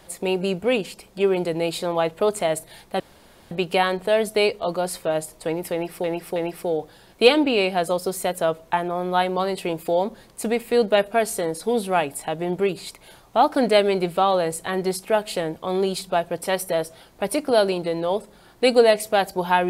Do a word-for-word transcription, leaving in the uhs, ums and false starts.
may be breached during the nationwide protest that began Thursday, August first, twenty twenty-four. The N B A has also set up an online monitoring form to be filled by persons whose rights have been breached. While condemning the violence and destruction unleashed by protesters, particularly in the north, legal expert Buhari